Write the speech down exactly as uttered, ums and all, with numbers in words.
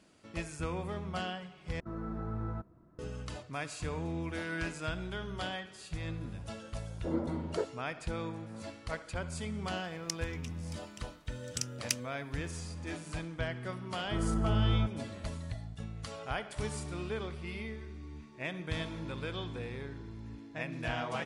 is over my head. My shoulder is under my chin. My toes are touching my legs, and my wrist is in back of my spine. I twist a little here and bend a little there, and now I